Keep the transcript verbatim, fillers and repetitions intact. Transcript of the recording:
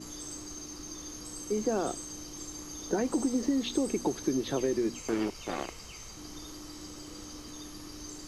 え、じゃあ、外国人選手と結構普通に喋るというか。